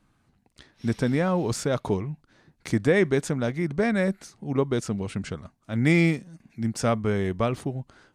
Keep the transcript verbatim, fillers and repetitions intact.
נתניהו עושה הכל, כדי בעצם להגיד, בנט הוא לא בעצם ראש ממשלה. אני נמצא בבלפור,